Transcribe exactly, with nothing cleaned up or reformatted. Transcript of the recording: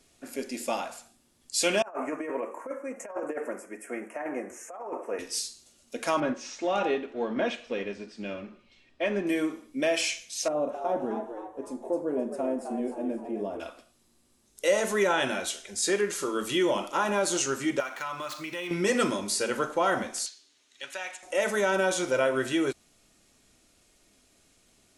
fifty-five. So now you'll be able to quickly tell the difference between Kangen's solid plates, the common slotted or mesh plate as it's known, and the new mesh solid hybrid that's incorporated in Titan's new M M P lineup. Every ionizer considered for review on ionizers review dot com must meet a minimum set of requirements. In fact, every ionizer that I review is